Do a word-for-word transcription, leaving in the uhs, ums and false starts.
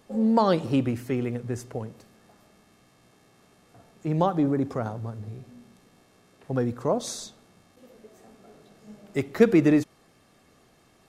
might he be feeling at this point? He might be really proud, mightn't he? Or maybe cross? It could be that he's